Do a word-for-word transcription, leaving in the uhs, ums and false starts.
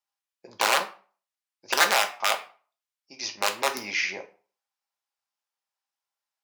Dan d lameɛqan i izemren ad yejji.